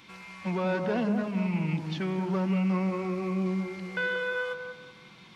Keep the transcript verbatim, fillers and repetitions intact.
വദനം ചുവന്നു